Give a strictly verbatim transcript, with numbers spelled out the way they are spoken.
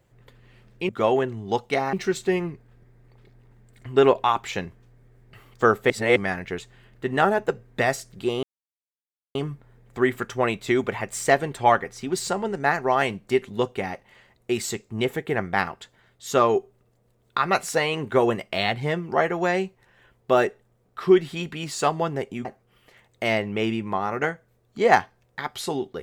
Go and look at interesting little option for fantasy managers. Did not have the best game, three for twenty-two, but had seven targets. He was someone that Matt Ryan did look at a significant amount. So I'm not saying go and add him right away, but could he be someone that you and maybe monitor? Yeah, absolutely.